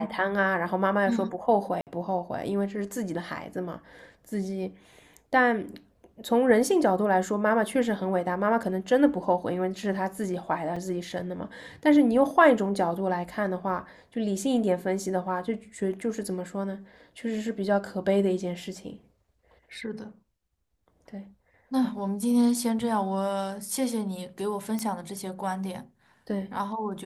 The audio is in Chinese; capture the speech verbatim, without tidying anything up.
摊啊，然后妈妈又说不后悔、嗯、不后悔，因为这是自己的孩子嘛，自己。但从人性角度来说，妈妈确实很伟大，妈妈可能真的不后悔，因为这是她自己怀的，自己生的嘛。但是你又换一种角度来看的话，就理性一点分析的话，就觉就是怎么说呢，确实是比较可悲的一件事情。是的，对。那我们今天先这样，我谢谢你给我分享的这些观点。对，然后我觉